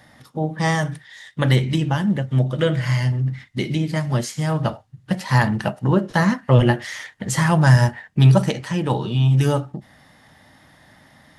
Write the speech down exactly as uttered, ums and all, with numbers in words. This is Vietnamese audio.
khô khan, mà để đi bán được một cái đơn hàng, để đi ra ngoài sale gặp khách hàng, gặp đối tác, rồi là sao mà mình có thể thay đổi được.